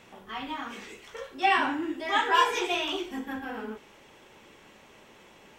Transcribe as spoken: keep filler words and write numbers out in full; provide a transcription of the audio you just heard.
I know. Yo, there's what is it?